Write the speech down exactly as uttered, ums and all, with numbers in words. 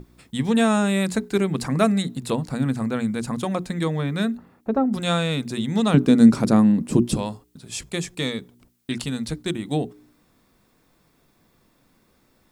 이 분야의 책들은 뭐 장단이 있죠. 당연히 장단이 있는데 장점 같은 경우에는 해당 분야에 이제 입문할 때는 가장 좋죠. 쉽게 쉽게 읽히는 책들이고